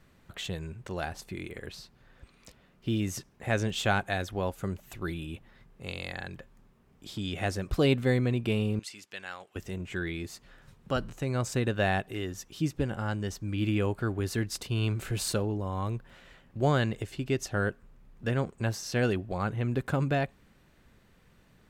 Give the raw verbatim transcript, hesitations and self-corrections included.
the last few years. He's hasn't shot as well from three, and he hasn't played very many games. He's been out with injuries. But the thing I'll say to that is he's been on this mediocre Wizards team for so long. One, if he gets hurt, they don't necessarily want him to come back